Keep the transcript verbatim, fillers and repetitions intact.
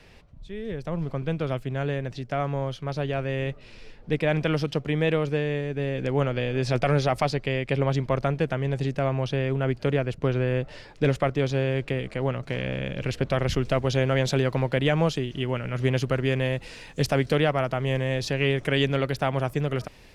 Sí, estamos muy contentos. Al final eh, necesitábamos, más allá de, de quedar entre los ocho primeros, de, de, de, bueno, de, de saltarnos esa fase que, que es lo más importante, también necesitábamos eh, una victoria después de, de los partidos eh, que, que, bueno, que respecto al resultado pues, eh, no habían salido como queríamos y, y bueno, nos viene súper bien eh, esta victoria para también eh, seguir creyendo en lo que estábamos haciendo. Que lo está...